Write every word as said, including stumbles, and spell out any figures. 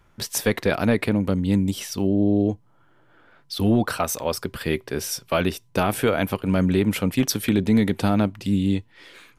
Zweck der Anerkennung bei mir nicht so, so krass ausgeprägt ist, weil ich dafür einfach in meinem Leben schon viel zu viele Dinge getan habe, die